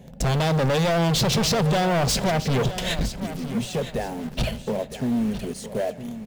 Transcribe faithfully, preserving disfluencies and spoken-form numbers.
Time on the layer. Shut yourself down or I'll scrap you. You shut down or I'll turn you into a scrap heap.